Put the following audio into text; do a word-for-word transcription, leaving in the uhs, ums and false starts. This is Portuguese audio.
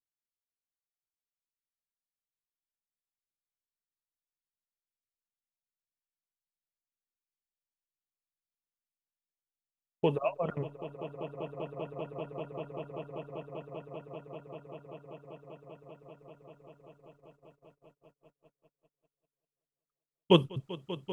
Pô, da hora, mano. Pô,